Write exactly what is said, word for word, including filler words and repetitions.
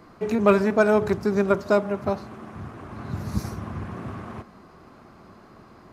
की मर्जी पर वो कितने दिन रखता है अपने पास।